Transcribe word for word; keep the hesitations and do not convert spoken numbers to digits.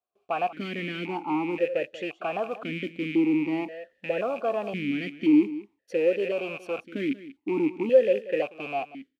பணக்காரனாக ஆவது பற்றி கனவு கண்டு கொண்டிருந்த மனோகரனின் மனத்தில் சோதிடரின் சொற்கள் ஒரு புயலை கிளப்பின.